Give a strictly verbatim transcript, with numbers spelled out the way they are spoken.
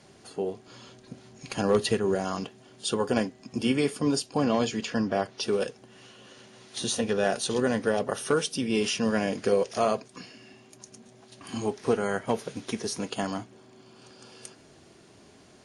We'll kind of rotate around. So we're going to deviate from this point and always return back to it. So just think of that. So we're going to grab our first deviation, we're going to go up. We'll put our, hopefully I can keep this in the camera.